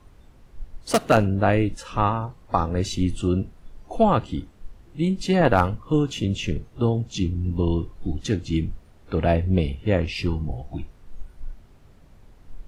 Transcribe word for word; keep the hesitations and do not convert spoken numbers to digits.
撒旦来查房的时阵，看去恁这人好亲像拢真无负责任，就来骂遐小魔鬼。